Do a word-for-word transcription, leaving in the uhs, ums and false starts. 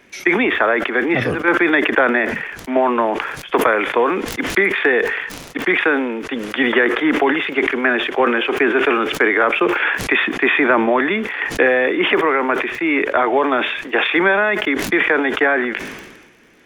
στιγμής, αλλά οι κυβερνήσεις δεν πρέπει να κοιτάνε μόνο στο παρελθόν. Υπήρξε, υπήρξαν την Κυριακή πολύ συγκεκριμένες εικόνες, τις οποίες δεν θέλω να τις περιγράψω, τις, τις είδαμε όλοι. Ε, είχε προγραμματιστεί αγώνας για σήμερα και υπήρχαν και άλλοι